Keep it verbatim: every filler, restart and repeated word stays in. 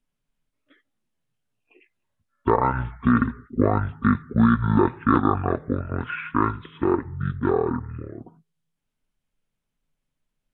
Tante quante quella che erano a conoscenza di Dalmor.